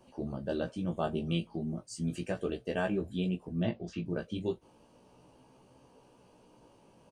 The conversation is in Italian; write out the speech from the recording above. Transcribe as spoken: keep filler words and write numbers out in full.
Cum, dal latino vade mecum, significato letterario vieni con me o figurativo